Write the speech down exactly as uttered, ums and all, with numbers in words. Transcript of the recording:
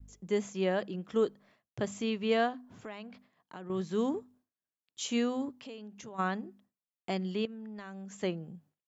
this year include Percival Frank Aroozoo, Chew Kheng Chuan, and Lim Nang Seng.